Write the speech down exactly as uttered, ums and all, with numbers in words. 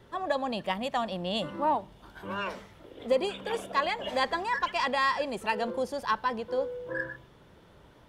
Kamu udah mau nikah nih tahun ini? Wow. Jadi terus kalian datangnya pakai ada ini seragam khusus apa gitu?